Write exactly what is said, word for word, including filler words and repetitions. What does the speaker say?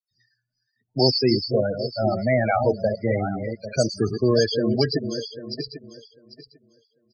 We'll see. So, uh, man, I hope that game comes to fruition. Which